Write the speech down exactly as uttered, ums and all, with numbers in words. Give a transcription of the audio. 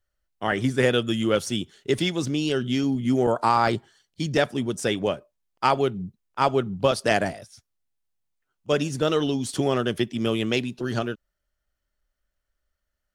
All right, he's the head of the U F C. If he was me or you, you or I, he definitely would say what? I would I would bust that ass. But he's going to lose two hundred fifty million dollars, maybe three hundred.